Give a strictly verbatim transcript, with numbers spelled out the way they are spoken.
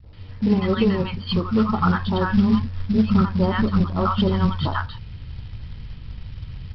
finden regelmäßig Kulturveranstaltungen wie Konzerte und Ausstellungen statt.